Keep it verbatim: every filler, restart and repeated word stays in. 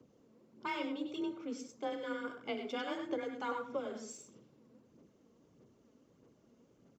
I am meeting Christena at Jalan Terentang first.